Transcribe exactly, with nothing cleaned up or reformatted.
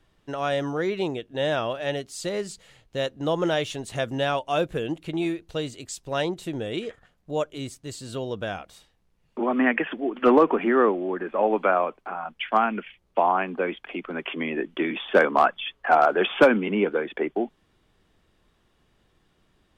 And I am reading it now, and it says that nominations have now opened. Can you please explain to me what is this is all about? Well, I mean, I guess the Local Hero Award is all about uh, trying to find those people in the community that do so much. Uh, there's so many of those people.